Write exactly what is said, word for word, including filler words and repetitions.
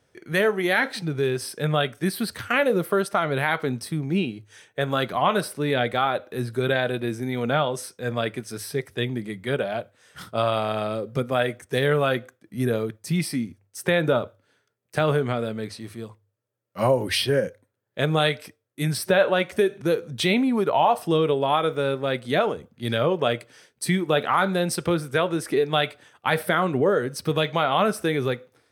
their reaction to this, and like this was kind of the first time it happened to me, and like honestly I got as good at it as anyone else, and like it's a sick thing to get good at, uh but like they're like, you know, T C, stand up, tell him how that makes you feel. Oh shit. And like instead, like the the Jamie would offload a lot of the like yelling, you know, like to like I'm then supposed to tell this kid, and like I found words, but like my honest thing is like,